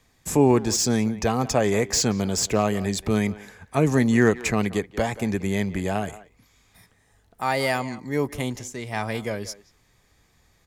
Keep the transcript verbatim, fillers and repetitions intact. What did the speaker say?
forward to seeing Dante Exum, an Australian who's been over in Europe trying to get back into the N B A. I am real keen to see how he goes.